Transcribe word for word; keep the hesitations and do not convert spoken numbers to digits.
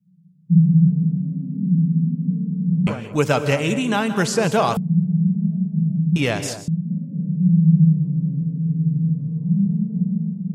With up to eighty-nine percent off. Yes.